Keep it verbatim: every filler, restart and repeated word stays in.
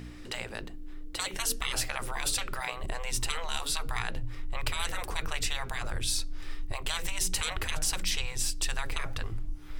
David, take this basket of roasted grain and these ten loaves of bread, and carry them quickly to your brothers, and give these ten cuts of cheese to their captain.